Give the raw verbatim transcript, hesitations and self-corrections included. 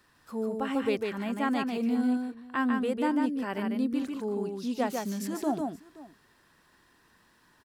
खौ बाहायबाय थानाय जानायखायनो आं बे दाननि कारेन्टनि बिलखौ गिगासिनोसो दं।